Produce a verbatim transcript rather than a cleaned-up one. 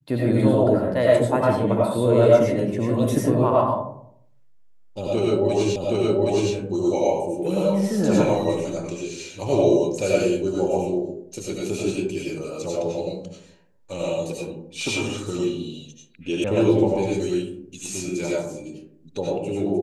就比如说，可能在出发前就把所有要学的全部一次规划好。啊，对，我会先，啊，对，我会先规划好，说，诶，呃，是哦。这场我要去哪边，然后我再规划说这个这些点的交通，呃，怎么是不是可以联络的方便，可以一次这样子移动，就是